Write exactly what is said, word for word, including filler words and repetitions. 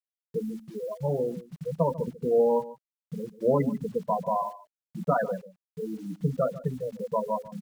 的名字，然后造成说可能国语这个爸爸不在了，所以现在现在的爸爸